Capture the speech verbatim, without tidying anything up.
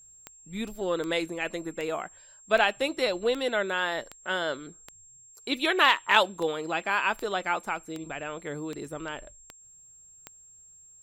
beautiful and amazing. I think that they are. But I think that women are not, um, if you're not outgoing, like I, I feel like I'll talk to anybody. I don't care who it is. I'm not